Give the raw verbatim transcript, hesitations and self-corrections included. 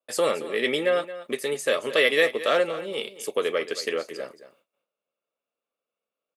そうなんだよね。で、みんな別にさ、本当はやりたいことあるのに、そこでバイトしてるわけじゃん。